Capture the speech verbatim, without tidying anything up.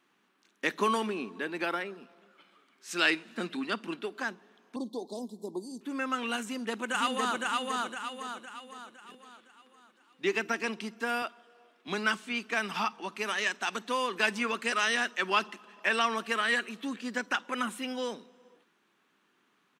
ekonomi dan negara ini. Selain tentunya peruntukan. Peruntukan kita bagi itu memang lazim daripada awal. Daripada awal. Dia katakan kita menafikan hak wakil rakyat. Tak betul. Gaji wakil rakyat, eh, allowance wakil rakyat itu kita tak pernah singgung.